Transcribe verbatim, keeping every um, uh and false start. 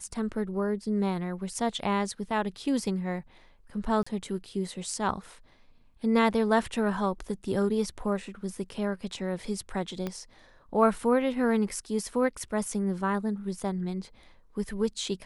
Juliet's tempered words and manner were such as, without accusing her, compelled her to accuse herself, and neither left her a hope that the odious portrait was the caricature of his prejudice, or afforded her an excuse for expressing the violent resentment with which she